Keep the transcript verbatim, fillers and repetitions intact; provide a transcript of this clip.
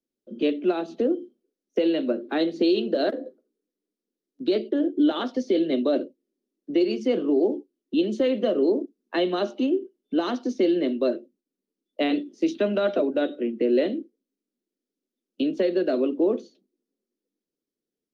get last cell number. I am saying that get last cell number. There is a row. Inside the row, I am asking last cell number. And system.out.println inside the double quotes,